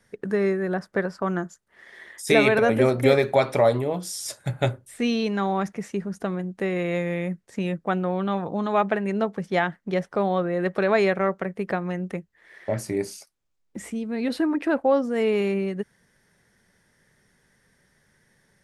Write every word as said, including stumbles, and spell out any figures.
de, de las personas. La Sí, pero verdad es yo, yo que de cuatro años. sí, no, es que sí, justamente, sí, cuando uno, uno va aprendiendo, pues ya, ya es como de, de prueba y error prácticamente. Así es. Sí, me- yo soy mucho de juegos de,